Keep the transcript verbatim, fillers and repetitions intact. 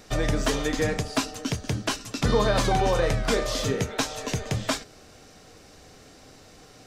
Niggas and niggas, we gon' have some more of that good shit.